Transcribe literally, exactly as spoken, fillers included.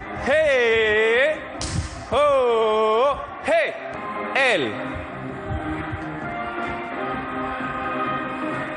Hey, oh, hey, el.